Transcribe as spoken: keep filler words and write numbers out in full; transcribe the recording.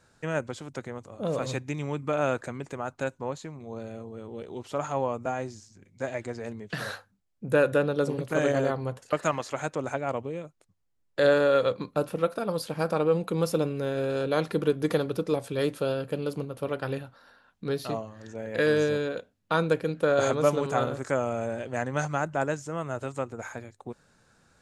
تقييمات، بشوف التقييمات اه، اه فشدني موت بقى، كملت معاه التلات مواسم و... و... و... وبصراحة هو ده عايز، ده إعجاز علمي بصراحة. ده ده انا لازم طب انت اتفرج عليه عامة. اتفرجت على مسرحيات ولا حاجة عربية؟ آه، اتفرجت على مسرحيات عربية، ممكن مثلا آه، العيال كبرت دي كانت بتطلع في العيد فكان لازم نتفرج عليها. ماشي. اه زيك بالظبط. آه، عندك انت بحبها موت على مثلا. فكرة، يعني مهما عدى على الزمن هتفضل تضحكك.